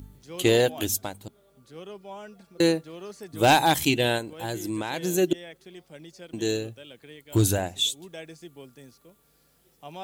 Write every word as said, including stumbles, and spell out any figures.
که قسمت ها و اخیراً از مرز گذشت.